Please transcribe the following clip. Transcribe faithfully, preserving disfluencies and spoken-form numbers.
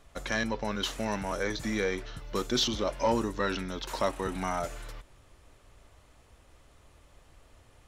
I came up on this forum on X D A, but this was an older version of the Clockwork mod.